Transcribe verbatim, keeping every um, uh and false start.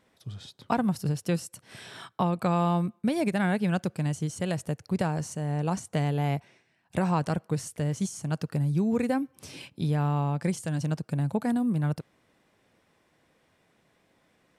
armastusest. Armastusest just. Aga meiegi täna räägime natukene siis sellest, et kuidas lastele rahatarkust sisse natukene juurida ja Kristjan on siin natukene kogenum, mina natukene